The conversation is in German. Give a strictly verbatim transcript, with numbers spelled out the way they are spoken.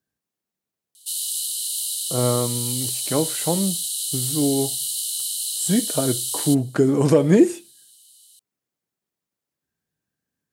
Ähm, ich glaube schon so Südhalbkugel, oder nicht?